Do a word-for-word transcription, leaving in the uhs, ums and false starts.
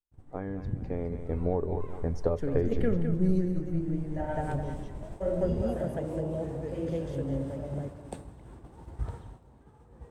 Irons became immortal and stopped aging. It can really, really damage. For me, it's like the vacation and like